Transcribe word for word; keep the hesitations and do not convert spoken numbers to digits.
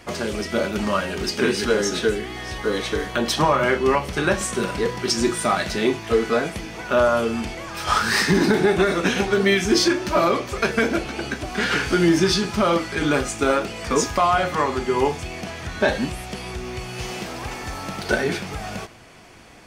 It was better than mine. It was pretty It's very true. It's very true. And tomorrow we're off to Leicester, yep. which is exciting. What are we playing? Um, the Musician Pub. The Musician Pub in Leicester. Cool. It's five are on the door. Ben? Dave?